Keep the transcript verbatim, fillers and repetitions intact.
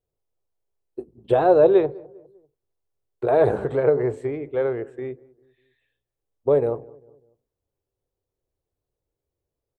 Ya, dale. Claro, claro que sí, claro que sí. Bueno,